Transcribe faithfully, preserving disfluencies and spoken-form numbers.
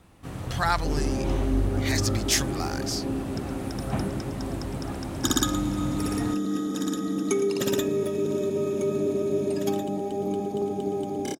probably has to be True Lies.